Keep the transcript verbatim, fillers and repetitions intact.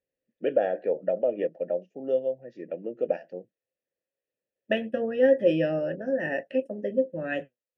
Bên bà, kiểu, đóng bảo hiểm có đóng full lương không hay chỉ đóng lương cơ bản thôi? Bên tôi á thì, ờ, nó là các công ty nước ngoài.